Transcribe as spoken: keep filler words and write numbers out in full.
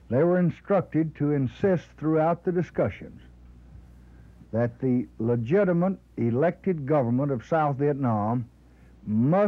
They were instructed to insist throughout the discussions that the legitimate elected government of South Vietnam must